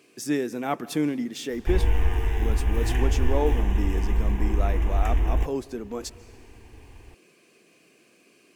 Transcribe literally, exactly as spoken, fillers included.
This is an opportunity to shape history. What's, what's, what's your role gonna be? Is it gonna be like, well, I, I posted a bunch